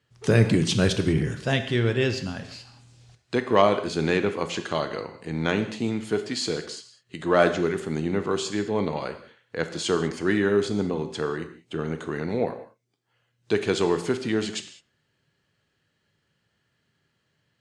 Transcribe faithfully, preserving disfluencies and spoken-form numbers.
Thank you. It's nice to be here. Thank you. It is nice. Dick Rod is a native of Chicago. In nineteen fifty-six, he graduated from the University of Illinois after serving three years in the military during the Korean War. Dick has over fifty years experience